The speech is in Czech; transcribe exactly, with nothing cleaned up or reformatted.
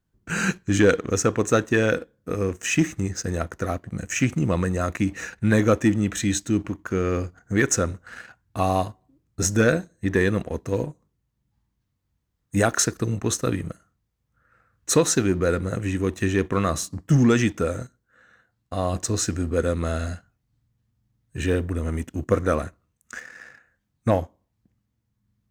že v podstatě všichni se nějak trápíme, všichni máme nějaký negativní přístup k věcem. A zde jde jenom o to, jak se k tomu postavíme. Co si vybereme v životě, že je pro nás důležité, a co si vybereme, že budeme mít uprdele. No,